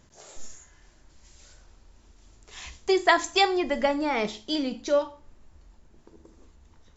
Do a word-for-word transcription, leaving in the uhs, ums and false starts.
ты совсем не догоняешь или че